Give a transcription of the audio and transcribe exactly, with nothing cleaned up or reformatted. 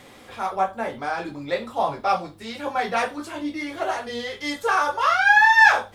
พระวัดไหนมาหรือมึงเล่นของหรือเปล่ามูจี้ทำไมได้ผู้ชายที่ดีขนาดนี้อิจฉามาก